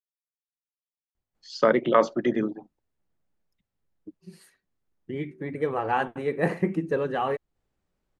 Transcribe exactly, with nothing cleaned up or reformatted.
सारी क्लास पिटी थी उस दिन। पीट पीट के भगा दिए कि चलो जाओ।